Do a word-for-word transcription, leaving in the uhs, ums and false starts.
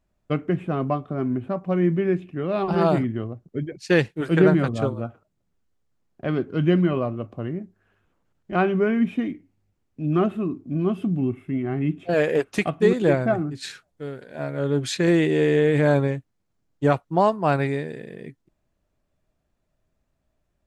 dört beş tane bankadan mesela parayı birleştiriyorlar, Amerika'ya Ha, gidiyorlar. Öde, şey ülkeden ödemiyorlar kaçıyorlar. da. Evet, ödemiyorlar da parayı. Yani böyle bir şey nasıl nasıl bulursun yani, hiç E, etik aklına değil geçer yani mi? hiç. E, yani öyle bir şey e, yani yapmam hani e,